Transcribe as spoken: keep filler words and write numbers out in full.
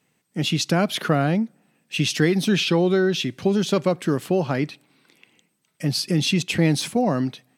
And she stops crying. She straightens her shoulders. She pulls herself up to her full height. And, and she's transformed